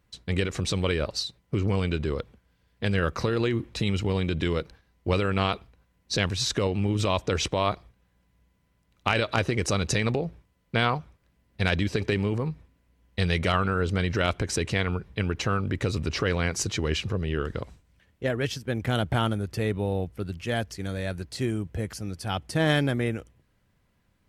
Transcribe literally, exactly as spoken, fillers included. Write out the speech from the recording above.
and get it from somebody else who's willing to do it. And there are clearly teams willing to do it. Whether or not San Francisco moves off their spot, I, I think it's unattainable now, and I do think they move him, and they garner as many draft picks they can in, in return because of the Trey Lance situation from a year ago. Yeah, Rich has been kind of pounding the table for the Jets. You know, they have the two picks in the top ten. I mean,